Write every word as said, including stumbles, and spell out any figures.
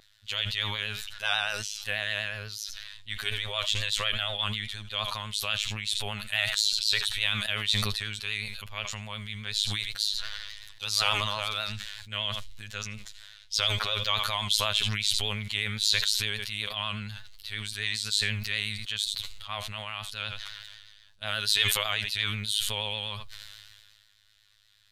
Joined you with Daz. Daz. You could be watching this right now on youtube.com slash respawnx, six p.m. every single Tuesday, apart from when we miss weeks. Doesn't sound often. No, it doesn't. SoundCloud.com slash respawn game six thirty on Tuesdays, the same day, just half an hour after. Uh, the same for iTunes, for